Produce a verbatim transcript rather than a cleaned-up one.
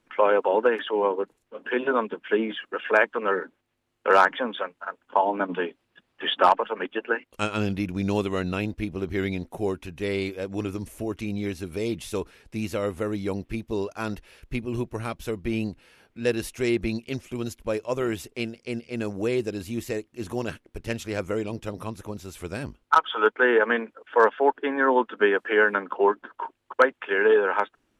employability. So I would appeal to them to please reflect on their their actions and, and call them to, to stop it immediately. And, and indeed, we know there are nine people appearing in court today, uh, one of them fourteen years of age. So these are very young people and people who perhaps are being led astray, being influenced by others in, in, in a way that, as you said, is going to potentially have very long-term consequences for them. Absolutely. I mean, for a fourteen-year-old to be appearing in court, quite clearly there has